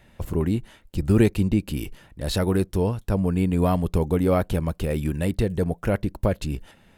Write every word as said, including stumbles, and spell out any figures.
bũrũri Kithure Kindiki nĩ acagũrĩtwo ta mũnini wa mũtongoria wa kĩama kĩa United Democratic Party